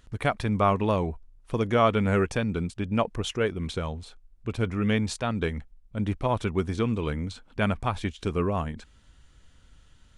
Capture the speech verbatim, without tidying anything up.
The captain bowed low, for the guard and her attendants did not prostrate themselves, but had remained standing, and departed with his underlings down a passage to the right.